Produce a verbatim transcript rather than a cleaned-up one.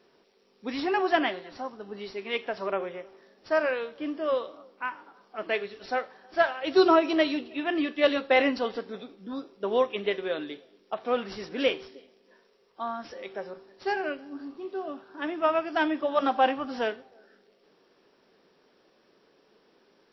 बुझिस न बुझा नहीं सब तो बुझिस कि एक छोकरा कहे सर किंतु सर सर इतु নহয় कि even you tell your parents also to do, do the work in that way only. After all, this is village. Ah, एक छोकरा सर किंतु आमी बाबा के तो आमी कब ना पारिबो तो सर